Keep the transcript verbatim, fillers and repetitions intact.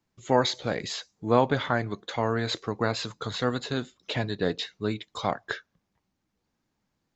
Fourth place, well behind Victoria's Progressive Conservative candidate Lee Clark.